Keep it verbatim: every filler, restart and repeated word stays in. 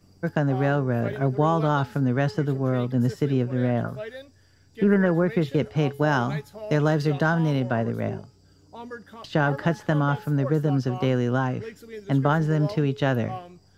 work on the railroad are walled off from the rest of the world in the city of the rail. Even though workers get paid well, their lives are dominated by the rail. This job cuts them off from the rhythms of daily life and bonds them to each other,